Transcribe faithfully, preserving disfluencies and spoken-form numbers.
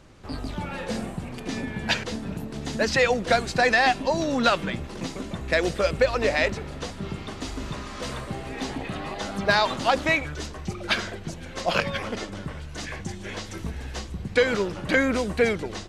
That's it, all go, stay there. Oh, lovely. OK, we'll put a bit on your head. Now, I think... doodle, doodle, doodle.